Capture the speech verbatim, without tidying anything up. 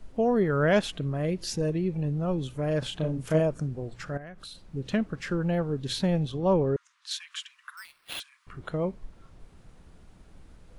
Poirier estimates that even in those vast unfathomable tracts, the temperature never descends lower than sixty degrees, said Procope.